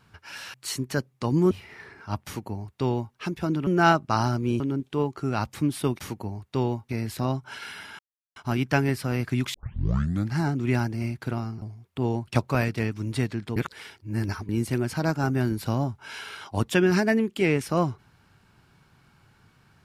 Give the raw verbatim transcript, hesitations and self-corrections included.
진짜 너무 아프고 또 한편으로는 나 마음이는 또 그 아픔 속 아프고 또 그래서 어, 이 땅에서의 그 육신한 우리 안에 그런 또 겪어야 될 문제들도 있는 인생을 살아가면서 어쩌면 하나님께서